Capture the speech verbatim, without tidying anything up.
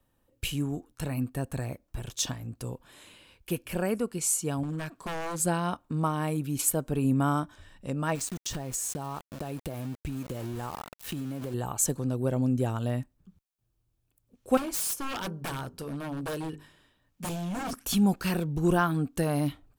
più trentatré per cento, che credo che sia una cosa mai vista prima e mai successa dai tempi della fine della Seconda Guerra Mondiale. Questo ha dato, no, del, dell'ultimo carburante